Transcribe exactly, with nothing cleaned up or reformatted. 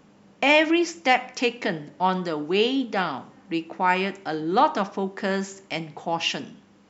every step taken on the way down required a lot of focus and caution